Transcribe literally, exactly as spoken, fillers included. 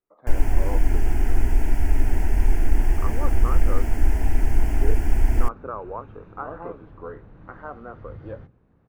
I watch Narcos. Not that I'll watch it. Narcos is great. I have Netflix. Yeah.